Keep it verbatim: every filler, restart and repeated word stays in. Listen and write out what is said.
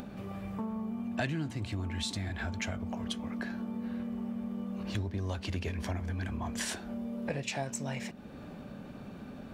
I do not think you understand how the tribal courts work. You will be lucky to get in front of them in a month. But a child's life